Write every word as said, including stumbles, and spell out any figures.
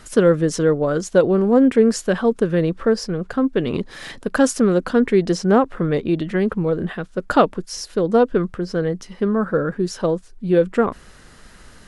that our visitor was that when one drinks the health of any person in company, the custom of the country does not permit you to drink more than half the cup, which is filled up and presented to him or her whose health you have drunk.